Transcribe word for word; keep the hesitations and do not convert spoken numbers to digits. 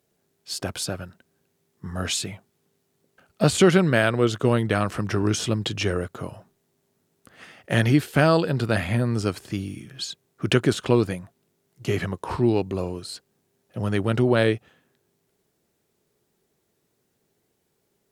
Step seven. Mercy. A certain man was going down from Jerusalem to Jericho, and he fell into the hands of thieves, who took his clothing, gave him cruel blows, and when they went away,